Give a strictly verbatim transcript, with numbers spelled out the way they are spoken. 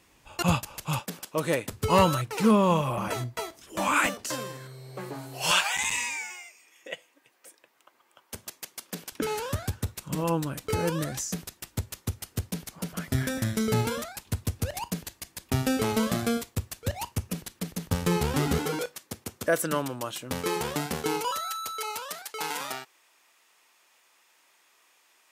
Oh, oh, okay. Oh my god. What? What? Oh my goodness. Oh my goodness. That's a normal mushroom.